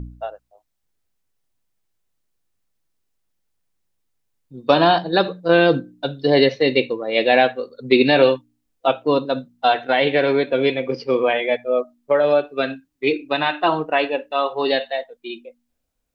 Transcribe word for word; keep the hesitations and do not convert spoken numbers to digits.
रहता हूँ। बना मतलब अ, अब जो है जैसे देखो भाई, अगर आप बिगनर हो तो आपको मतलब ट्राई करोगे तभी ना कुछ हो पाएगा। तो अब थोड़ा बहुत बन भी- बनाता हूँ, ट्राई करता हूँ, हो जाता है तो ठीक है।